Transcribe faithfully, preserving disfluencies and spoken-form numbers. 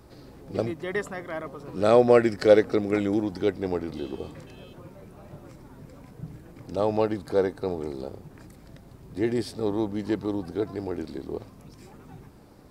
ನಾವು ಮಾಡಿದ ಕಾರ್ಯಕ್ರಮಗಳನ್ನ ಇವರು ಉದ್ಘಾಟನೆ ಮಾಡಿರಲಿಲ್ವಾ? ನಾವು ಮಾಡಿದ ಕಾರ್ಯಕ್ರಮಗಳನ್ನ ಜೆ ಡಿ ಎಸ್ನವರು ಬಿ ಜೆ ಪಿಯವರು ಉದ್ಘಾಟನೆ ಮಾಡಿರಲಿಲ್ವಾ?